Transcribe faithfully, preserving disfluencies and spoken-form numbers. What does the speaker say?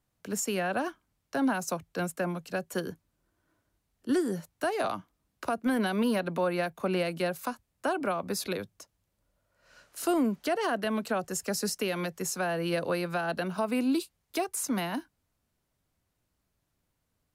applicera den här sortens demokrati? Litar jag på att mina medborgarkollegor fattar bra beslut? Funkar det här demokratiska systemet i Sverige och i världen? Har vi lyckats med?